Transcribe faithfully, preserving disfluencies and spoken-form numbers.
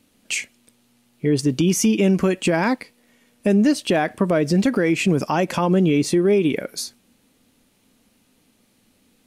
Here's the D C input jack, and this jack provides integration with ICOM and Yaesu radios.